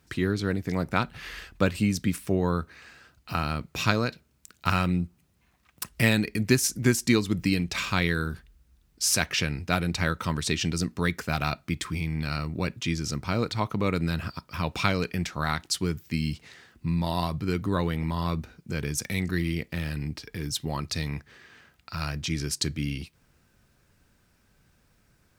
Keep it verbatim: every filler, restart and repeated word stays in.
peers or anything like that, but he's before uh, Pilate. Um, and this this deals with the entire section. That entire conversation doesn't break that up between uh, what Jesus and Pilate talk about and then how Pilate interacts with the mob, the growing mob that is angry and is wanting uh, Jesus to be